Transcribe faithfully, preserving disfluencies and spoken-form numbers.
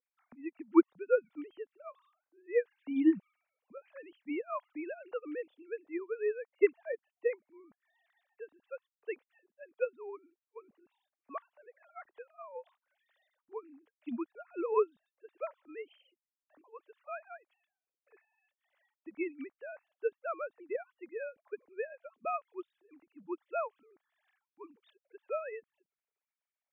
Diese Kibbutz bedeutet für mich jetzt auch sehr viel. Wahrscheinlich wie auch viele andere Menschen, wenn sie über ihre Kindheit denken. Das ist, was prägt eine Person und es macht seinen Charakter auch. Und Kibbutz Nahalol, das war für mich eine große Freiheit. Es beginnt mit das, dass damals in die achtziger konnten wir einfach barfuß im Kibbutz laufen. Und es war jetzt